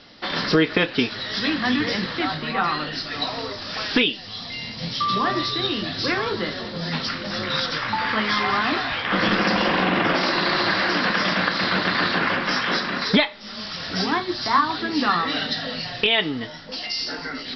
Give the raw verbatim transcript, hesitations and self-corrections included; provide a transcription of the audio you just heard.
three fifty. Three hundred and fifty dollars. C. One C. Where is it? Player one. Yes. One thousand dollars. N.